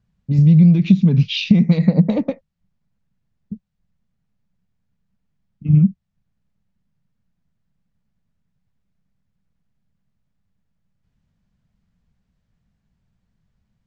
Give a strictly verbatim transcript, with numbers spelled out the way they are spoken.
Biz bir günde küsmedik. Hı hı.